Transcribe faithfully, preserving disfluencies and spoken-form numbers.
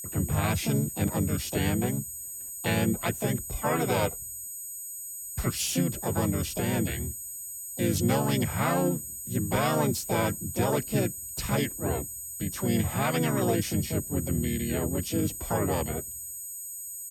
compassion and understanding. And I think part of that pursuit of understanding is knowing how you balance that delicate tightrope between having a relationship with the media, which is part of it,